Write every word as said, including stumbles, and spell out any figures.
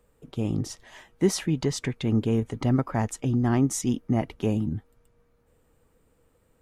gains. This redistricting gave the Democrats a nine-seat net gain.